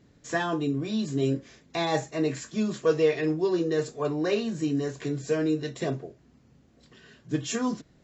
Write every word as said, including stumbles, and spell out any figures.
sounding reasoning as an excuse for their unwillingness or laziness concerning the temple. The truth